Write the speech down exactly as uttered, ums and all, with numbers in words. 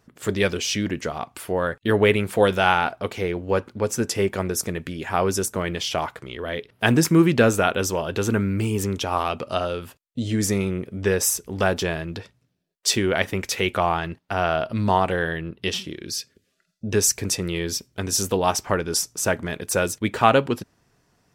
for the other shoe to drop, for you're waiting for that, okay, what what's the take on this going to be? How is this going to shock me, right? And this movie does that as well. It does an amazing job of using this legend to, I think, take on uh, modern issues. This continues, and this is the last part of this segment. It says, we caught up with